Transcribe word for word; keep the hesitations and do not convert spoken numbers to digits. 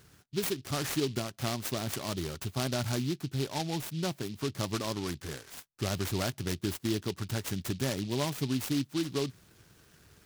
Visit carshield.com slash audio to find out how you could pay almost nothing for covered auto repairs. Drivers who activate this vehicle protection today will also receive free road